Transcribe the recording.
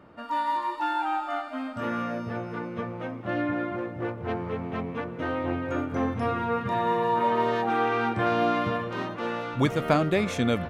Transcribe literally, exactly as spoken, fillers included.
With a foundation of